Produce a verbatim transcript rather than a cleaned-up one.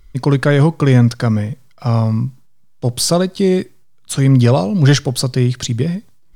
několika jeho klientkami. Um, popsali ti, co jim dělal? Můžeš popsat jejich příběhy?